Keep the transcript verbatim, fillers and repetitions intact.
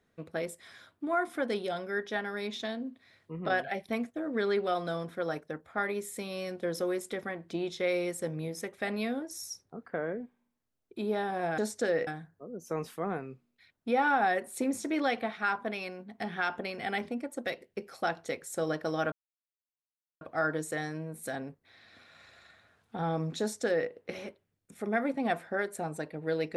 place, more for the younger generation, but Mhm. I think they're really well known for like their party scene. There's always different D Js and music venues. Okay. Yeah, just to Oh, that sounds fun. yeah, it seems to be like a happening, a happening, and I think it's a bit eclectic. So like a lot of artisans and um just a from everything I've heard, sounds like a really good